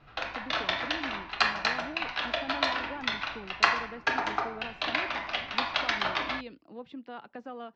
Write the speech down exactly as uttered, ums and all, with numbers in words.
Побыстрее времени главу Национального парламента, которая достигла своего расцвета в Испании и, в общем-то, оказала